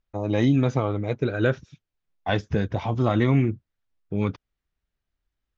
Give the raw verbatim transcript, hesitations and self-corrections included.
ملايين مثلا ولا مئات الالاف، عايز ت- تحافظ عليهم